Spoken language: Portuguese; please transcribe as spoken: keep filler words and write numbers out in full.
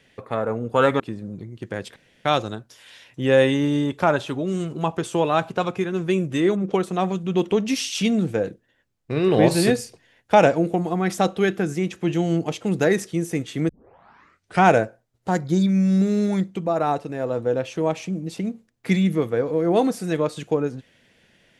cara, um colega que, que perto de casa, né? E aí, cara, chegou um- uma pessoa lá que tava querendo vender um colecionável do doutor Destino, velho. Acredita Nossa. nisso? Cara, um- uma estatuetazinha, tipo, de um, acho que uns dez, quinze centímetros. Cara, paguei muito barato nela, velho. Achei, eu achei, achei incrível, velho. Eu, eu amo esses negócios de coleção.